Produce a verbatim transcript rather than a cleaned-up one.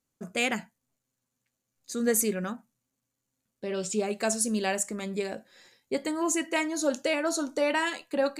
soltera. Es un decir, ¿no? Pero sí hay casos similares que me han llegado. Ya tengo siete años soltero, soltera, creo que